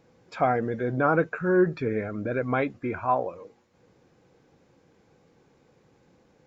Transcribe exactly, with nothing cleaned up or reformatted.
time it had not occurred to him that it might be hollow.